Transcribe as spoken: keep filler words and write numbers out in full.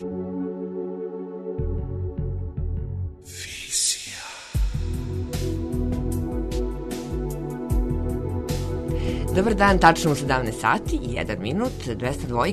Dobar dan, tačno u sedamnaest sati i jedan minut, dvesta dva